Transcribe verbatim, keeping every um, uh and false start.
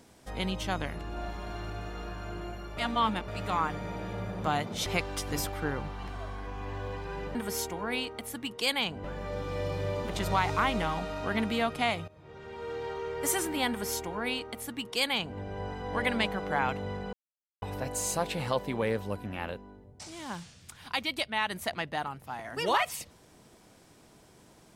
and each other. "Yeah, Mom, be gone," Bud kicked this crew. End of a story, it's the beginning. Which is why I know we're gonna be okay. This isn't the end of a story, it's the beginning. We're gonna make her proud. Oh, that's such a healthy way of looking at it. Yeah. I did get mad and set my bed on fire. Wait, what? what?